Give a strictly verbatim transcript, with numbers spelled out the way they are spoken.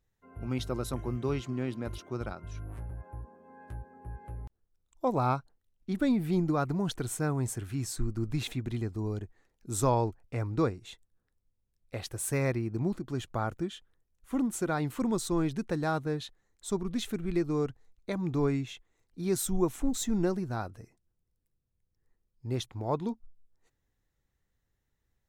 Uma instalação com dois milhões de metros quadrados. Olá e bem-vindo à demonstração em serviço do desfibrilhador Zoll M dois. Esta série de múltiplas partes fornecerá informações detalhadas sobre o desfibrilhador M dois e a sua funcionalidade. Neste módulo,